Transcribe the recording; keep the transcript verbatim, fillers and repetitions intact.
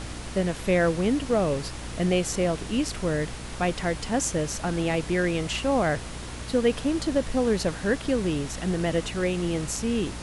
Then a fair wind rose, and they sailed eastward by Tartessus on the Iberian shore, till they came to the Pillars of Hercules and the Mediterranean Sea.